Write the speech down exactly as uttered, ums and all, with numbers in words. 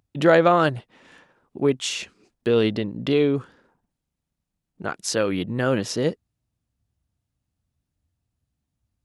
drive on, which Billy didn't do. Not so you'd notice it.